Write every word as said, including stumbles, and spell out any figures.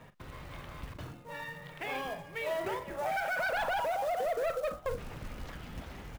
Hey, oh, me! Oh, don't...